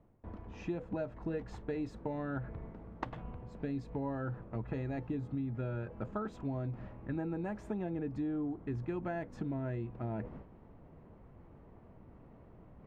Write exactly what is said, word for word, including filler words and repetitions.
shift left click, space bar, space bar. Okay, that gives me the, the first one. And then the next thing I'm going to do is go back to my uh,